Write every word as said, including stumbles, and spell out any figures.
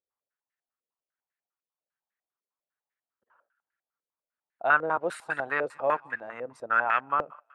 أنا بُص، أنا ليّا أصحاب من أيام ثانوية عامة